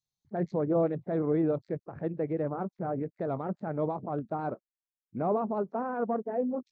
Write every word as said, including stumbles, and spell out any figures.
es que hay follón, es que hay ruido, es que esta gente quiere marcha y es que la marcha no va a faltar. No va a faltar porque hay mucha